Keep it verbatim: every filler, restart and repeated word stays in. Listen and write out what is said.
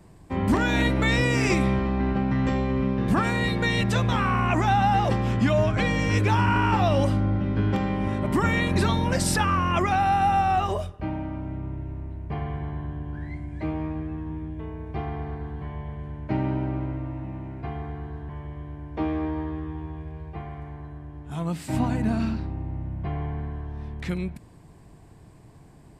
Bring me, bring me tomorrow. Your ego brings only sorrow. I'm a fighter. Com